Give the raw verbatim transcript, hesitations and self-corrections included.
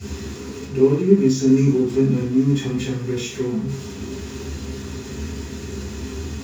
Dolly recently opened a new Cham Cham restaurant